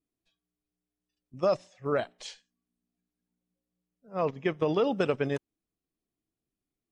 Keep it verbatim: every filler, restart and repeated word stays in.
The threat. I'll give a little bit of an